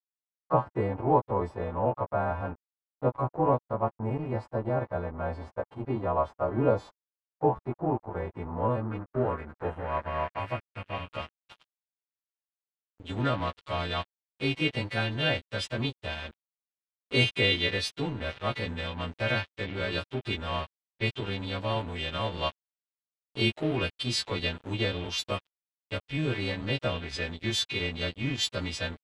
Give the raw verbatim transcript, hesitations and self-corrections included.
kahteen ruotoiseen olkapäähän, jotka kurottavat neljästä järkälemäisestä kivijalasta ylös kohti kulkureitin molemmin puolin kohoavaa avattavaa kattoa. Junamatkaaja ei tietenkään näe tästä mitään. Ehkä ei edes tunne rakennelman tärähtelyä ja tutinaa veturin ja vaunujen alla. Ei kuule kiskojen ujellusta ja pyörien metallisen jyskeen ja jyystämisen